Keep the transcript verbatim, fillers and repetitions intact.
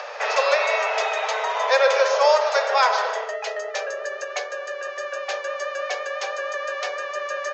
to leave in a disorderly fashion.